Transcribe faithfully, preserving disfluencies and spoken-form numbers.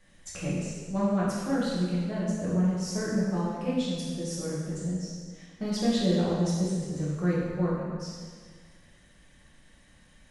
case, one wants first to be convinced that one has certain qualifications for this sort of business, and especially that all this business is of great importance.